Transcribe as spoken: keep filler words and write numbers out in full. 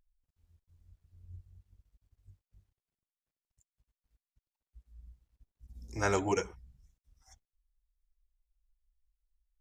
Una locura.